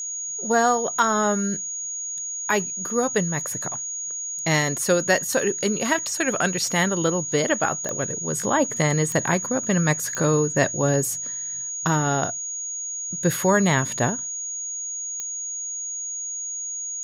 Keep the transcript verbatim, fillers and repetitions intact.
Well, um, I grew up in Mexico. And so that sort of, and you have to sort of understand a little bit about that, what it was like then, is that I grew up in a Mexico that was uh, before NAFTA.